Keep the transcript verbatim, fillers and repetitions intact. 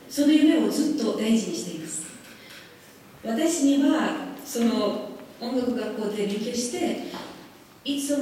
その夢をずっと大事にしています。私にはその音楽学校で勉強して、いつも